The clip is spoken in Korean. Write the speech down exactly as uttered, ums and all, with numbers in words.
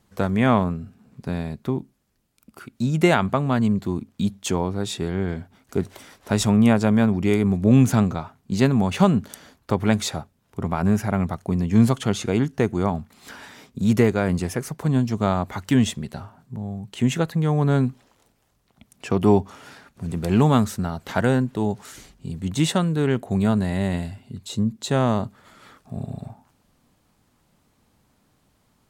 있다면 네, 또 그 이 대 안방마님도 있죠. 사실 그 다시 정리하자면 우리에게 뭐 몽상가, 이제는 뭐 현 더 블랭크샵으로 많은 사랑을 받고 있는 윤석철 씨가 일 대고요. 이 대가 이제 색소폰 연주가 박기훈 씨입니다. 뭐 기훈 씨 같은 경우는 저도 뭐 이제 멜로망스나 다른 또 이 뮤지션들 공연에 진짜 어